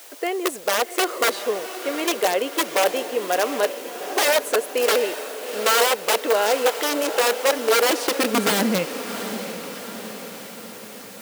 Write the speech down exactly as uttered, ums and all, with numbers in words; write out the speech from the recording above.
وطن اس بات سے خوش ہوں کہ میری گاڑی کی باڈی کی مرمت بہت سستی رہی. میرا بٹوا یقینی طور پر میرا شکر گزار ہے.